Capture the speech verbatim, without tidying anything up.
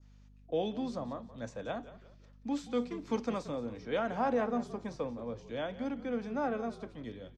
olduğu zaman mesela bu stalking fırtınasına dönüşüyor. Yani her yerden stalking salınmaya başlıyor. Yani görüp görebileceğin her yerden stalking geliyor.